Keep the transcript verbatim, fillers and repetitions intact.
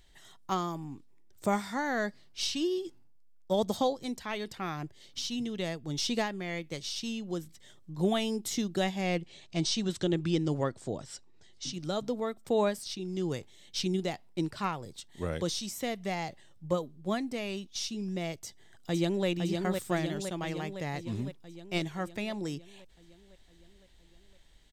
Um, for her, she, all the whole entire time, she knew that when she got married, that she was going to go ahead and she was going to be in the workforce. She loved the workforce. She knew it. She knew that in college. Right. But she said that, but one day she met a young lady, a young her la- friend or somebody like that, mm-hmm. and her family.